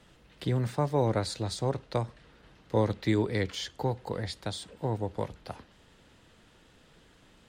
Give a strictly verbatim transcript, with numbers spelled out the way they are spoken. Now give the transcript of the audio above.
Kiun favoras la sorto, por tiu eĉ koko estas ovoporta.